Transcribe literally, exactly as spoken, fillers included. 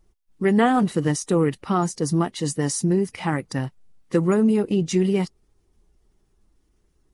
Renowned for their storied past as much as their smooth character, the Romeo and Juliet